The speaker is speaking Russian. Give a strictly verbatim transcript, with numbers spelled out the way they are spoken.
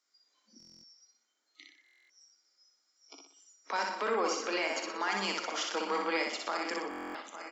Подбрось, блядь, монетку, чтобы, блядь, подруга.